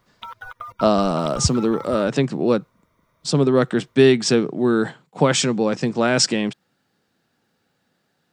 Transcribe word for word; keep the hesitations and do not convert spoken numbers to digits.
uh, some of the uh, I think what some of the Rutgers bigs that were questionable. I think last game.